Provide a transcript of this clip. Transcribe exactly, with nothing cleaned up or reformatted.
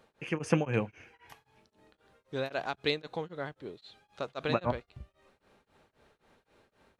É que você morreu. Galera, aprenda como jogar Harpioso. Tá, tá aprendendo, Peck?